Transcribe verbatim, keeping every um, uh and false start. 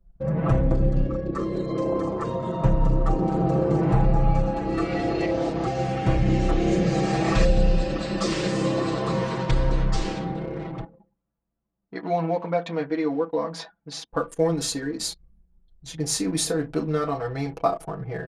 Hey everyone, welcome back to my video work logs. This is part four in the series. As you can see, we started building out on our main platform here.